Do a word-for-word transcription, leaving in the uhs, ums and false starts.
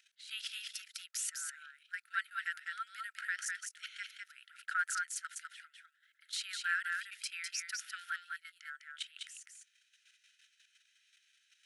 She heaved a deep sigh, like one who had long been oppressed with the heavy weight of constant self-control, and she allowed a few tears to fall and down her cheeks.